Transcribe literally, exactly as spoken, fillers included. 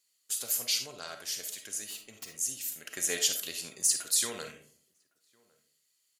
Gustav von Schmoller beschäftigte sich intensiv mit gesellschaftlichen Institutionen.